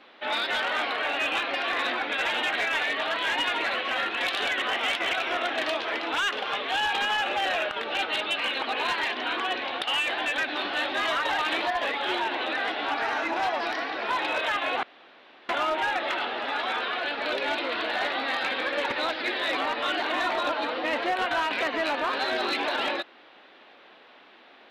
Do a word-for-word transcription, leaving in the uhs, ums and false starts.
कैसे लगा कैसे लगा